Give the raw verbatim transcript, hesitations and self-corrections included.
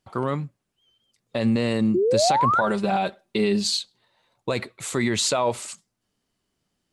locker room. And then the second part of that is like for yourself,